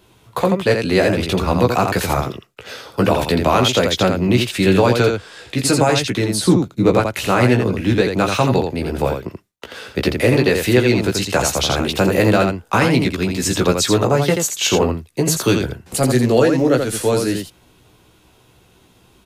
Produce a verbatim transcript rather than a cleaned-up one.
komplett leer in Richtung Hamburg abgefahren. Und auf dem Bahnsteig standen nicht viele Leute, die zum Beispiel den Zug über Bad Kleinen und Lübeck nach Hamburg nehmen wollten. Mit dem Ende der Ferien wird sich das wahrscheinlich dann ändern. Einige bringt die Situation aber jetzt schon ins Grübeln. Jetzt haben Sie neun Monate vor sich.